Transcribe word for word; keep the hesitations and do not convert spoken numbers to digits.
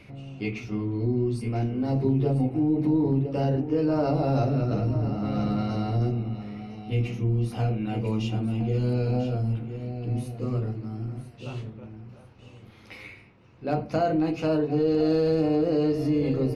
یک روز من نبودم و او بود در دلم، یک روز هم نباشم اگر دوست دارمش. لبتر نکرده زیر و